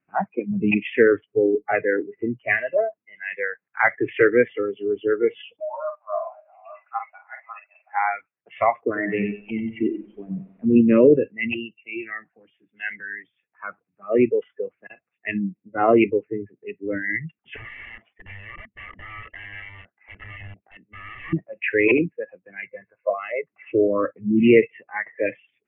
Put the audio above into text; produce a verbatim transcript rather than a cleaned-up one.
and whether you served both either within Canada in either active service or as a reservist or have a soft landing into employment. And we know that many Canadian Armed Forces members have valuable skill sets and valuable things that they've learned. Trades that have been identified for immediate access